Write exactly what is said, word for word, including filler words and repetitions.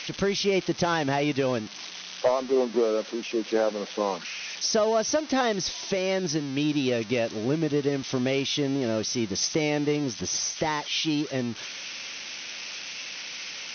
Appreciate the time. How you doing? Oh, I'm doing good. I appreciate you having us on. So uh, sometimes fans and media get limited information. You know, see the standings, the stat sheet, and